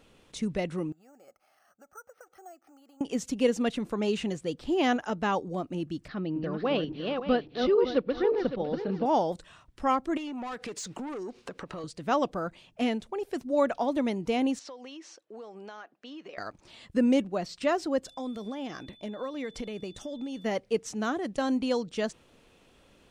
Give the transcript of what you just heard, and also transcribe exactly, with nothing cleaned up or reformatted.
two-bedroom unit. The purpose of tonight's meeting is to get as much information as they can about what may be coming their way. But two of the principals involved, Property Markets Group, the proposed developer, and twenty-fifth Ward Alderman Danny Solis will not be there. The Midwest Jesuits own the land, and earlier today they told me that it's not a done deal just